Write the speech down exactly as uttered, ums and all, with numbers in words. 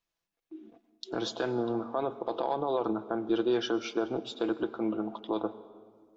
Рөстәм Миңнеханов ата-аналарны һәм биредә яшәүчеләрне истәлекле көн белән котлады.